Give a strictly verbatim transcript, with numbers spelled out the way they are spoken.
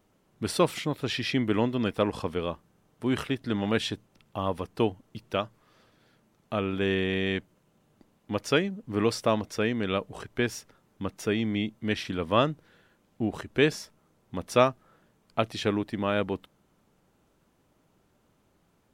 בסוף שנות ה-שישים בלונדון הייתה לו חברה, והוא החליט לממש את אהבתו איתה על uh, מצעים, ולא סתם מצעים, אלא הוא חיפש מצעים ממשי לבן, הוא חיפש, מצא, אל תשאלו אותי מה היה באותו